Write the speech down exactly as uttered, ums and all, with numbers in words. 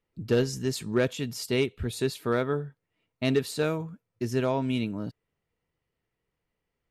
Does this wretched state persist forever? And if so, is it all meaningless?